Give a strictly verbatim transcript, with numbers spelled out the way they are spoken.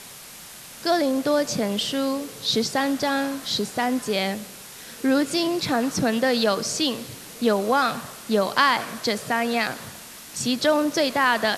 哥林多前书十三章十三节，如今常存的有信、有望、有爱这三样，其中最大的